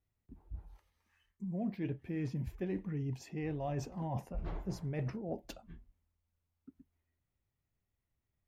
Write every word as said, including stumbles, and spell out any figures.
Mordred appears in Philip Reeve's Here Lies Arthur as Medrawt.